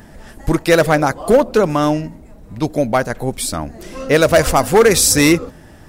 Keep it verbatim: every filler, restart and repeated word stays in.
porque ela vai na contramão do combate à corrupção. Ela vai favorecer